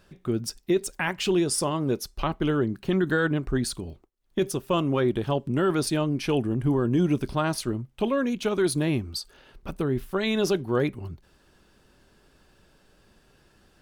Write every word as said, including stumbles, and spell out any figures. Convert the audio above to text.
goods, it's actually a song that's popular in kindergarten and preschool. It's a fun way to help nervous young children who are new to the classroom to learn each other's names, but the refrain is a great one.